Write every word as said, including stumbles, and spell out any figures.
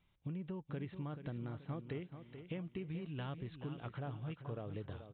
ᱩᱱᱤ ᱫᱚ ᱠᱟᱨᱤᱥᱢᱟ ᱛᱟᱱᱱᱟ ᱥᱟᱶᱛᱮ ᱮᱢ ᱴᱤ ᱵᱷᱤ ᱞᱟᱵᱷ ᱥᱠᱩᱞ ᱟᱠᱷᱲᱟ ᱦᱚᱸᱭ ᱠᱚᱨᱟᱣ ᱞᱮᱫᱟ।